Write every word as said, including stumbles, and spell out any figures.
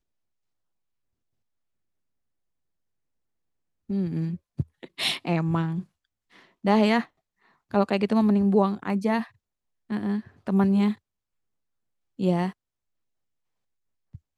Mm-mm. Emang. Dah ya, kalau kayak gitu mah mending buang aja heeh, temannya. Ya.